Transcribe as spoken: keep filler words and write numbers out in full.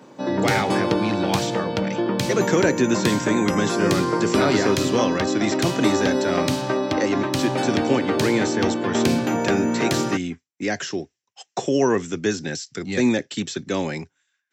Wow, have we lost our way. Yeah, but Kodak did the same thing, and we've mentioned it on different oh, episodes yeah. as well, right? So these companies that, um, yeah, you, to, to the point, you bring in a salesperson who then takes the, the actual core of the business, the yeah. thing that keeps it going,